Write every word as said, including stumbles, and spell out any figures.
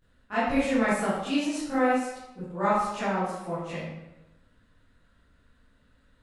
I picture myself Jesus Christ with Rothschild's fortune.